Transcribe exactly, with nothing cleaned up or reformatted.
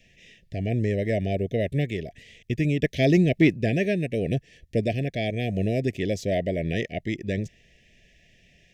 තමන් මේ වගේ අමාරුවක වැටුණා කියලා. ඉතින් ඊට කලින් අපි දැනගන්නට ඕන ප්‍රධාන කාරණා මොනවද කියලා සොයා බලන්නයි අපි දැන්